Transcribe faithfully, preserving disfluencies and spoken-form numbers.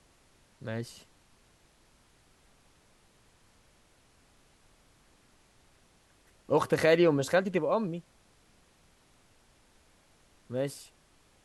ماشي. اخت خالي ومش خالتي تبقى امي. ماشي.